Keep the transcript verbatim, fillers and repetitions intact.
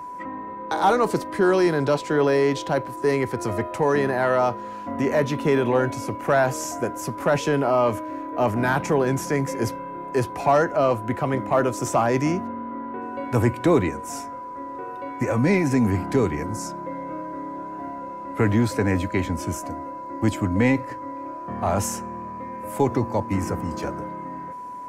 I don't know if it's purely an industrial age type of thing, if it's a Victorian era, the educated learn to suppress, that suppression of, of natural instincts is, is part of becoming part of society. The Victorians, the amazing Victorians, produced an education system which would make us photocopies of each other.